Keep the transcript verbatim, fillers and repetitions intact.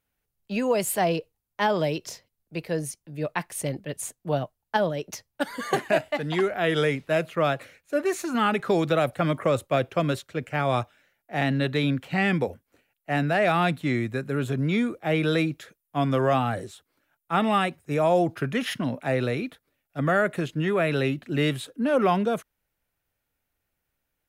you always say elite because of your accent, but it's, well, elite. The new elite, that's right. So this is an article that I've come across by Thomas Klikauer and Nadine Campbell, and they argue that there is a new elite on the rise. Unlike the old traditional elite, America's new elite lives no longer